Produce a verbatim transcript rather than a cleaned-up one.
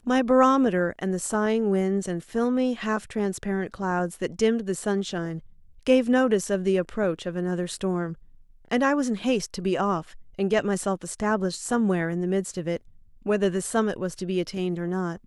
My barometer and the sighing winds and filmy, half-transparent clouds that dimmed the sunshine gave notice of the approach of another storm, and I was in haste to be off and get myself established somewhere in the midst of it, whether the summit was to be attained or not.